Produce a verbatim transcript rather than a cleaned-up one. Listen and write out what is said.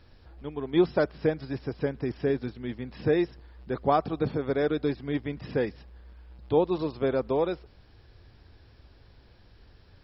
número mil setecentos e sessenta e seis, dois mil e vinte e seis, de quatro de fevereiro de dois mil e vinte e seis. Todos os vereadores